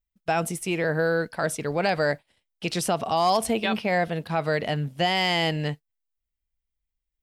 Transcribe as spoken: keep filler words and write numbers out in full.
bouncy seat or her car seat or whatever. Get yourself all taken yep. care of and covered, and then